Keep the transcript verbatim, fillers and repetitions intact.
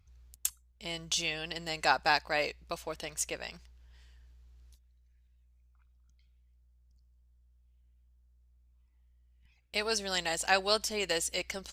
in June and then got back right before Thanksgiving. It was really nice. I will tell you this, it completely